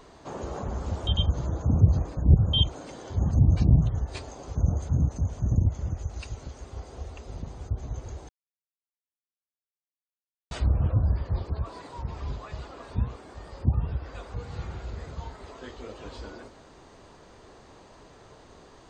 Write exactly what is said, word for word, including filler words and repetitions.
Tekrar arkadaşlar.